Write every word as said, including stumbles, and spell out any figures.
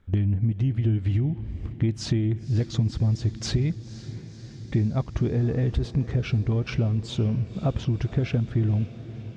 den Medieval View G C sechsundzwanzig C, den aktuell ältesten Cache in Deutschland, absolute Cache-Empfehlung.